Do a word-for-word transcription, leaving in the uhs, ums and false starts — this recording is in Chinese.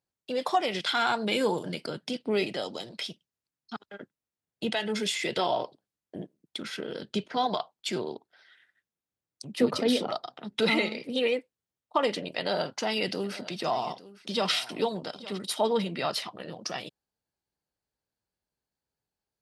因为 college 它没有那个 degree 的文凭，它一般都是学到嗯，就是 diploma 就就就结可以了。束了。对，嗯因为 college 里面的专业都是比较比较实用的，就是操作性比较强的那种专业。